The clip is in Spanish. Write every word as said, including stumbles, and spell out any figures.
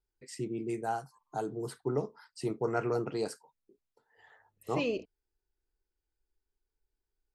flexibilidad al músculo sin ponerlo en riesgo, ¿no? Sí.